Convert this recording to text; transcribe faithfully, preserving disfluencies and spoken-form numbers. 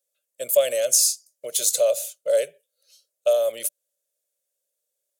in finance, which is tough, right? Um, you